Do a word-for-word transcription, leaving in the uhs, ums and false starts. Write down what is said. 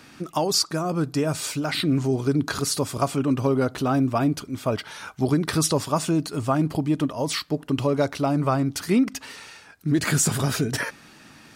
Ausgabe der Flaschen, worin Christoph Raffelt und Holger Klein Wein trinken, falsch, worin Christoph Raffelt Wein probiert und ausspuckt und Holger Klein Wein trinkt, mit Christoph Raffelt.